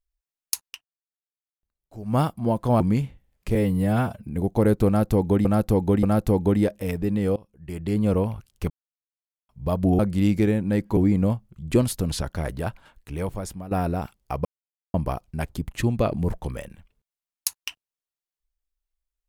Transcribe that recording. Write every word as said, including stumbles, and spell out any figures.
Kuma mwaka wa mi Kenya nĩ gũkoretwo na atongoria na atongoria na atongoria ethĩ nĩo Ndindi Nyoro, Babu wa ngiri igĩrĩ na ikũmi na ithano, Johnston Sakaja, Cleophas Malala, Abamba na Kipchumba Murkomen.